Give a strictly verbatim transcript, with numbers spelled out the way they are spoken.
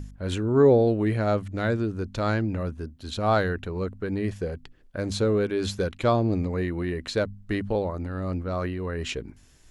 As a rule, we have neither the time nor the desire to look beneath it, and so it is that commonly we accept people on their own valuation.